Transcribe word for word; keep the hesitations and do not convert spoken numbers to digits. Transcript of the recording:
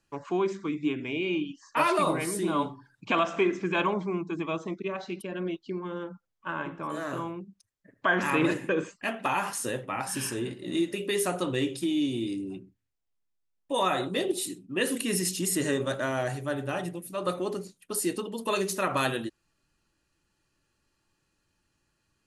Não foi? Se foi V M As? Ah, Acho que não, Grammys não. sim. Que elas fe- fizeram juntas. Eu sempre achei que era meio que uma. Ah, então elas Ah, são ah, mas parceiras. é parça, é parça isso aí. E tem que pensar também que, pô, aí, mesmo, mesmo que existisse riva- a rivalidade, no final da conta, tipo assim, é todo mundo colega de trabalho ali.